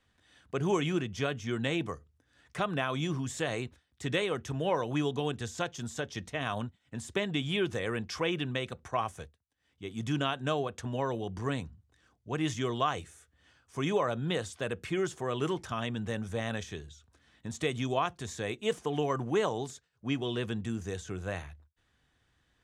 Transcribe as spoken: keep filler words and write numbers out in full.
But who are you to judge your neighbor? Come now, you who say, today or tomorrow we will go into such and such a town and spend a year there and trade and make a profit. Yet you do not know what tomorrow will bring. What is your life? For you are a mist that appears for a little time and then vanishes. Instead, you ought to say, if the Lord wills, we will live and do this or that.